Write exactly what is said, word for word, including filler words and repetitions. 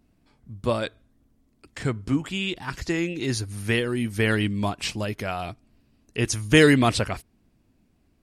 but kabuki acting is very, very much like a, it's very much like a